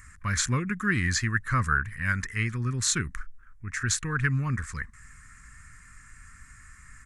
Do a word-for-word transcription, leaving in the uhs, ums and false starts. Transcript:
By slow degrees he recovered and ate a little soup, which restored him wonderfully.